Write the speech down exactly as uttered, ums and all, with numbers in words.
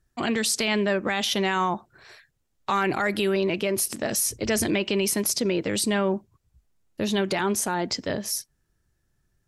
understand the rationale on arguing against this. It doesn't make any sense to me. There's no, there's no downside to this.